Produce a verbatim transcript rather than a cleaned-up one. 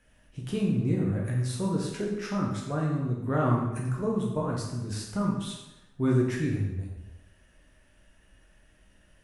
He came nearer and saw the straight trunks lying on the ground, and close by stood the stumps where the tree had been.